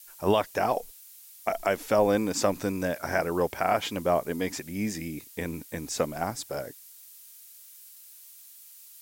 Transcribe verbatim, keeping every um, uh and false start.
I lucked out. I, I fell into something that I had a real passion about. It makes it easy in, in some aspect.